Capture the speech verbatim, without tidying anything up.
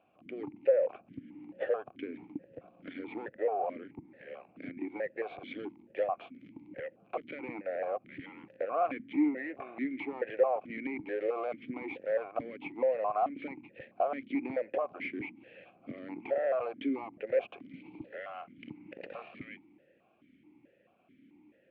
felt hurt to his Rick Water, and you think this is Rick Johnson. Put that in there, and run it, Julian. You can charge it off. You need a little information there to know what you're going on. I'm think, I think you damn publishers are entirely too optimistic. Uh,